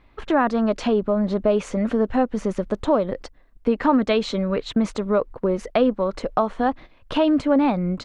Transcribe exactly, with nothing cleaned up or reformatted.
After adding a table and a basin for the purposes of the toilet, the accommodation which Mister Rooke was able to offer came to an end.